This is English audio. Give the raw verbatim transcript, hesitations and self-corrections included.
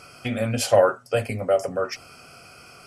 in his heart, thinking about the merchant.